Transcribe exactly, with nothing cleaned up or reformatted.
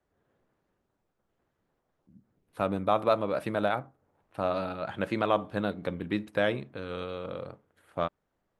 فمن بعد بقى ما بقى في ملاعب، فاحنا في ملعب هنا جنب البيت بتاعي،